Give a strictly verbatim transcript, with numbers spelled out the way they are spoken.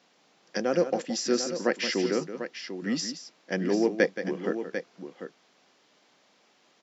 Another officer's right shoulder, wrist, and lower back were hurt.